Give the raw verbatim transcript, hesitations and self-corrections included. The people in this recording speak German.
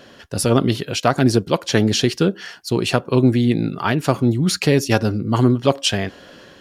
Das erinnert mich stark an diese Blockchain-Geschichte. So, ich habe irgendwie einen einfachen Use Case, ja, dann machen wir mit Blockchain.